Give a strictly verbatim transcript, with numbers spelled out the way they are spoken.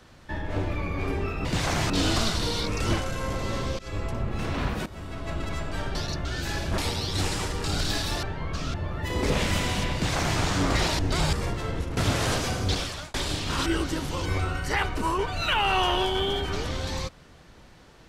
Beautiful temple, no!